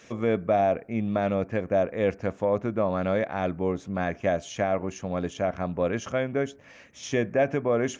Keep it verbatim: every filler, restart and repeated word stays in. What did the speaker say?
علاوه بر این مناطق در ارتفاعات و دامنه‌های البرز، مرکز، شرق و شمال شرق هم بارش خواهیم داشت. شدت بارش